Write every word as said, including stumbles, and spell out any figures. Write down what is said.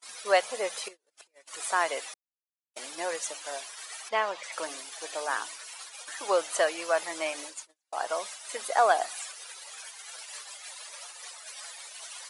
who had hitherto appeared decided, taking notice of her, now exclaimed with a laugh, "I will tell you what her name is, Miss Bridle. 'Tis Ella."